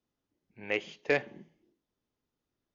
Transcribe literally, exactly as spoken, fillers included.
Nächte